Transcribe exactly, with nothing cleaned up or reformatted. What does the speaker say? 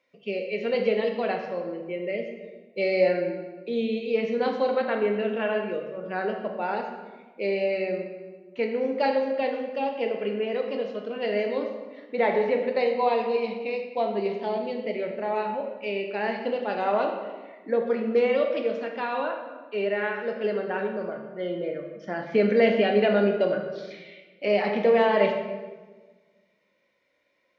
Que eso les llena el corazón, ¿me entiendes? Em, y, y es una forma también de honrar a Dios, honrar a los papás, em, que nunca, nunca, nunca, que lo primero que nosotros le demos, mira, yo siempre tengo algo y es que cuando yo estaba en mi anterior trabajo, eh, cada vez que me pagaban, lo primero que yo sacaba era lo que le mandaba a mi mamá de dinero. O sea, siempre le decía, mira, mami, toma, eh, aquí te voy a dar esto.